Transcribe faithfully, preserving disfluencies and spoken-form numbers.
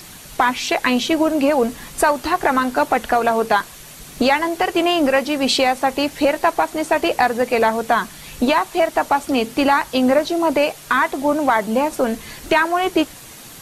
पाचशे ऐंशी गुण घेऊन चौथा क्रमांक पटकावला होता। यानंतर तिने इंग्रजी विषयासाठी फेर तपासणीसाठी अर्ज केला होता। या फेर तपासणीत तिला इंग्रजीमध्ये आठ गुण वाढले असून त्यामुळे ती